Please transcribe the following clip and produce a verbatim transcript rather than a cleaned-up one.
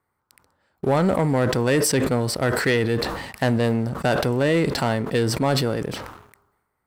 One or more delayed signals are created, and then that delay time is modulated.